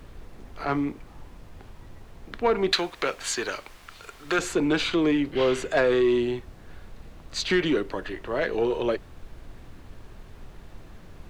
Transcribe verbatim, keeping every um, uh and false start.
Um, why don't we talk about the setup? This initially was a studio project, right? Or, or like